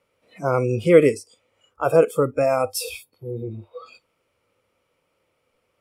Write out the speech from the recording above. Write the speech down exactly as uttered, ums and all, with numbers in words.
Um, here it is. I've had it for about...